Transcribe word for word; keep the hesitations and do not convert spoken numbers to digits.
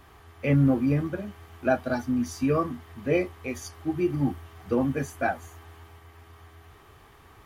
En noviembre, la transmisión de "Scooby-Doo, ¿dónde estás?